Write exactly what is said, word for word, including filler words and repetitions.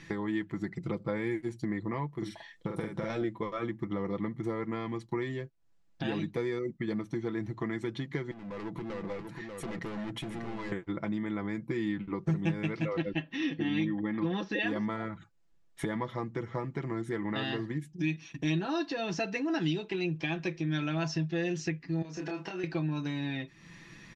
oye, pues de qué trata esto, y me dijo, no, pues trata de tal y cual, y pues la verdad lo empecé a ver nada más por ella. Y Ay, ahorita a día de hoy pues ya no estoy saliendo con esa chica, sin embargo, pues la verdad se me quedó muchísimo el anime en la mente y lo terminé de ver, la verdad es muy ay, bueno. ¿cómo se Se llama? llama, se llama Hunter x Hunter, no sé si alguna vez lo has Ah, visto. sí. Eh, no, yo, o sea, tengo un amigo que le encanta, que me hablaba siempre de él, sé cómo se trata de como de